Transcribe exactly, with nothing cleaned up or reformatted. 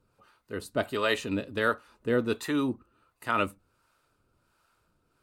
there's speculation that they're they're the two kind of